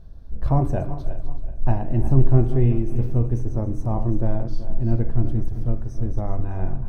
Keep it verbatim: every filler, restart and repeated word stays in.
concept. Uh, in some countries, the focus is on sovereign debt. In other countries, the focus is on uh,